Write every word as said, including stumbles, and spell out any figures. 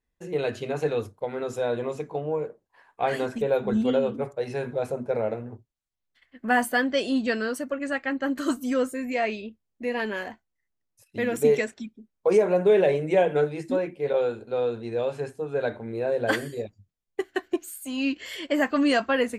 y en la China se los comen, o sea, yo no sé cómo, ay, no, es que la cultura de Sí, otros países es bastante rara, ¿no? bastante. Y yo no sé por qué sacan tantos dioses de ahí, de la nada. Sí, Pero sí que de, asquito. oye, hablando de la India, ¿no has visto de que los, los videos estos de la comida de la India? Sí, esa comida parece